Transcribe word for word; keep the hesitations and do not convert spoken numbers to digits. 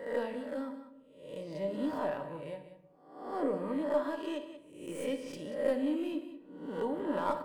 گاڑی کا انجن ہی خراب ہو گیا اور انہوں نے کہا کہ اسے ٹھیک کرنے میں دو لاکھ